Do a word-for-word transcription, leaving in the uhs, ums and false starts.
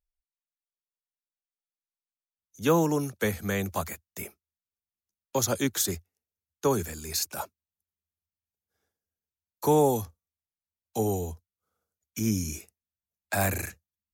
Joulun pehmein paketti. Osa yksi. Toivellista. K, O, I, R,